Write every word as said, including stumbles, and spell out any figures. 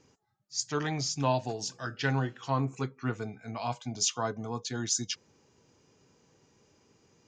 Stirling's novels are generally conflict-driven and often describe military situations.